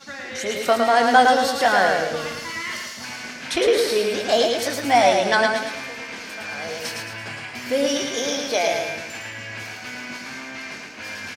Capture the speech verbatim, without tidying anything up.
This is from my mother's diary. Tuesday, the eighth of May, nineteen forty-five. V E Day.